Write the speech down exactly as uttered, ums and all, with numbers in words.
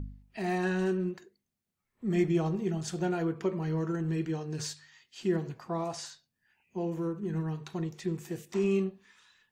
and maybe on, you know, so then I would put my order in maybe on this here on the cross over, you know, around twenty-two fifteen.